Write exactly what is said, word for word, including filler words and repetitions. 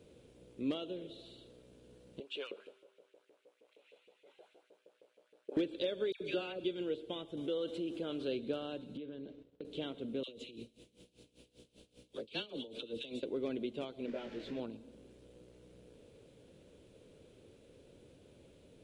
mothers, and children. With every God-given responsibility comes a God-given accountability. We're accountable for the things that we're going to be talking about this morning.